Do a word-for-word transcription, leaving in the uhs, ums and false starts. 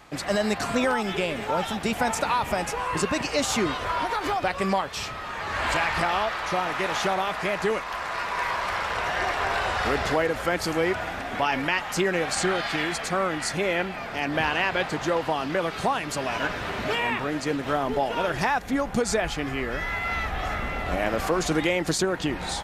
And then the clearing game, going from defense to offense, was a big issue back in March. Zach Howell trying to get a shot off, can't do it. Good play defensively by Matt Tierney of Syracuse. Turns him and Matt Abbott to Jovan Miller. Climbs the ladder and brings in the ground ball. Another half-field possession here. And the first of the game for Syracuse.